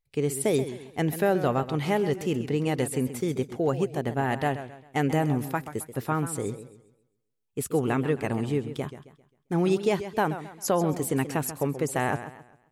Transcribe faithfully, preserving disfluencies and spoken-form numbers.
i sig en följd av att hon hellre tillbringade sin tid i påhittade världar än den hon faktiskt befann sig i. I skolan brukade hon ljuga. När hon gick i ettan sa hon till sina klasskompisar att